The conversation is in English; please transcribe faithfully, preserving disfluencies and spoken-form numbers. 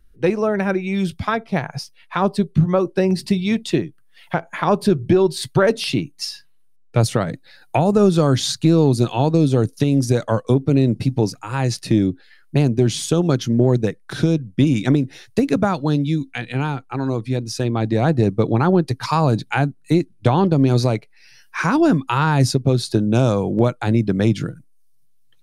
They learn how to use podcasts, how to promote things to YouTube, how, how to build spreadsheets. That's right. All those are skills, and all those are things that are opening people's eyes to, man, there's so much more that could be. I mean, think about when you, and I, I don't know if you had the same idea I did, but when I went to college, I, it dawned on me, I was like, how am I supposed to know what I need to major in?